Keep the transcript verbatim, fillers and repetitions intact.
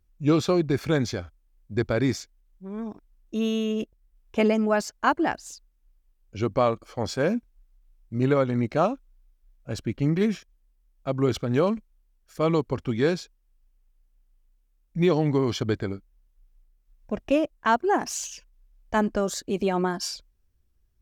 Yo soy de Francia, de París. ¿Y qué lenguas hablas? Je parle français, milo helenica, I speak English, hablo español, falo portugués, nihongo shabetelu. ¿Por qué hablas tantos idiomas?